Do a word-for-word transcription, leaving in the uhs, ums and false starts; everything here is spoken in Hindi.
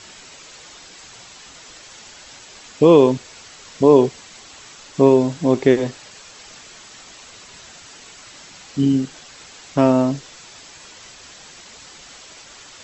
Oh, oh, oh, okay. हम्म, हाँ